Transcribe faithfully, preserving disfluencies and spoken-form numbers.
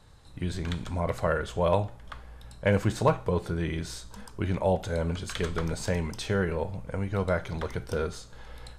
using modifier as well. And if we select both of these, we can Alt M and just give them the same material. And we go back and look at this.